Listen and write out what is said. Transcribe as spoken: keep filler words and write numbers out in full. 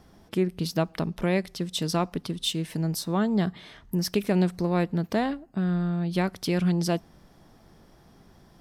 кількість да, там, проєктів, чи запитів, чи фінансування, наскільки вони впливають на те, як ті організації